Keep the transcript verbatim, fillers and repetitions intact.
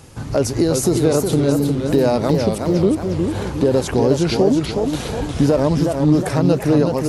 Als erstes wäre zu nennen der Rammschutzbügel, der das Gehäuse schont. Dieser Rammschutzbügel kann natürlich auch als